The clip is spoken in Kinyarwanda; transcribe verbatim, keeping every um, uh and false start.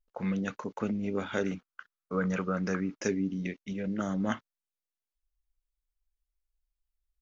kumenya koko niba hari Abanyarwanda bitabiriye iyo nama